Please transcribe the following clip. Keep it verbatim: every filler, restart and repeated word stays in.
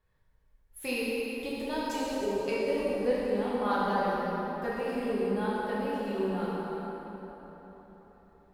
ਫੇਰ ਕਿਤਨਾ ਚਿਰ ਉਹ ਏਧਰ ਉਧਰ ਦੀਆਂ ਮਾਰਦਾ ਰਿਹਾ, ਕਦੇ ਹੀਰੋਇਨਾਂ, ਕਦੇ ਹੀਰੋ ਨਾਲ.